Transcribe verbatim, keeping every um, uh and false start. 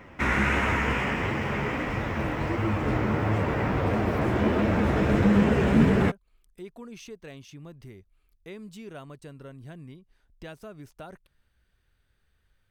एकोणीसशे त्र्याऐंशी मध्ये एम जी रामचंद्रन ह्यांनी त्याचा विस्तार